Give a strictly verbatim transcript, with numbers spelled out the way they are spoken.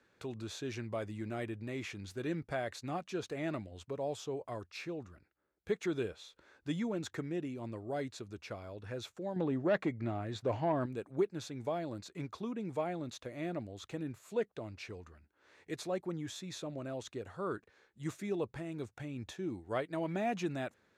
decision by the United Nations that impacts not just animals but also our children. Picture this. The U N's Committee on the Rights of the Child has formally recognized the harm that witnessing violence, including violence to animals, can inflict on children. It's like when you see someone else get hurt, you feel a pang of pain too, right? Now imagine that